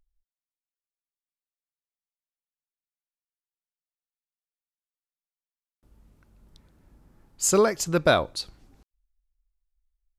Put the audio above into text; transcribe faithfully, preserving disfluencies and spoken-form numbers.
Select the belt.